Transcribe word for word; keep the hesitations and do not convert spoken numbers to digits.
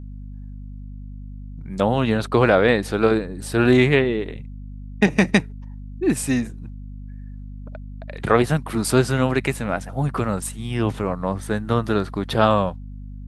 No, yo no escojo la B, solo, solo dije... Sí, Robinson Crusoe es un nombre que se me hace muy conocido, pero no sé en dónde lo he escuchado.